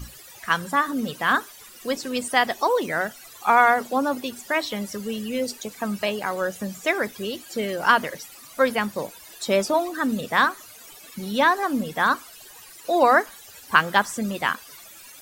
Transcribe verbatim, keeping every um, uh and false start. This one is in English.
감사합니다, which we said earlier, are one of the expressions we use to convey our sincerity to others. For example, 죄송합니다, 미안합니다, or 반갑습니다.